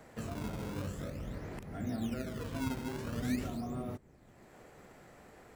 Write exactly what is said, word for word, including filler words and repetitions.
आणि आमदार प्रशांत आम्हाला